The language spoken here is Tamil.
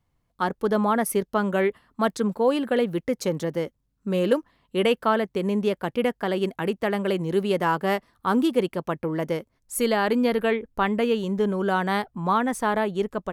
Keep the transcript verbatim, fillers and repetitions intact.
அற்புதமான சிற்பங்கள் மற்றும் கோயில்களை விட்டுச் சென்றது, மேலும் இடைக்கால தென்னிந்திய கட்டிடக்கலையின் அடித்தளங்களை நிறுவியதாக அங்கீகரிக்கப்பட்டுள்ளது. சில அறிஞர்கள் பண்டைய இந்து நூலான மானசாரா ஈர்க்கப்பட்ட